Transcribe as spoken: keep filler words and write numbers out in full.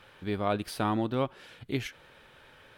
válik számodra, és